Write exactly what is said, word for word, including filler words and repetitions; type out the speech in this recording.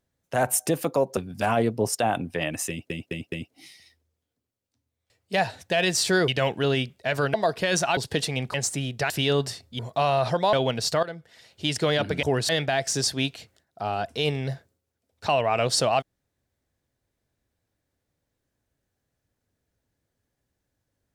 That's difficult to valuable stat in fantasy. Yeah, that is true. You don't really ever know. Marquez, I was pitching in against the field. Uh, Herman know when to start him. He's going up mm-hmm. against four Diamondbacks this week uh, in Colorado. So obviously,